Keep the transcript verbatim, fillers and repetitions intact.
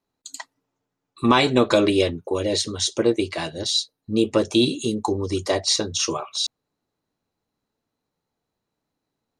Mai no calien quaresmes predicades, ni patir incomoditats sensuals.